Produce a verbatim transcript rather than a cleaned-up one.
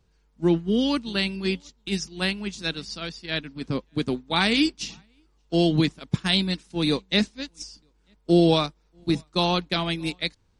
Reward language is language that is associated with a, with a wage or with a payment for your efforts or with God going the extra